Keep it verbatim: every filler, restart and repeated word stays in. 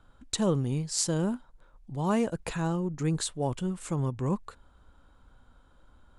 Tell me, sir, why a cow drinks water from a brook?